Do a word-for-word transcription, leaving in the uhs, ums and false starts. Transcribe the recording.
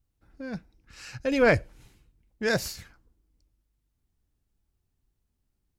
Yeah. Anyway, yes.